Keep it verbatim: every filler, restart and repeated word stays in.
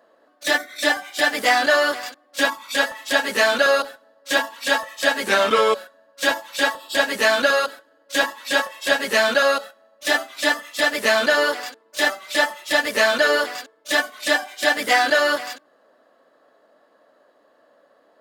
Drop, drop, drop it down low. Drop, drop, drop it down low. Drop, drop, drop it down low. Drop, drop, drop it down low. Drop, drop, drop it down low. Drop, drop, drop it down low. Drop, drop, drop it down low. Drop, drop, drop it down low.